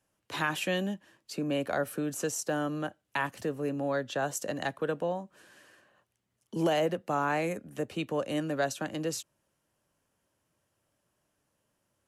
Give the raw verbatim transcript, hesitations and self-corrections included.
passion to make our food system actively more just and equitable, led by the people in the restaurant industry.